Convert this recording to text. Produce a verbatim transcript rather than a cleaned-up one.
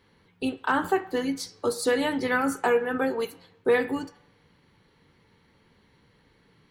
In Anzac Village, Australian generals are remembered with Bearwood,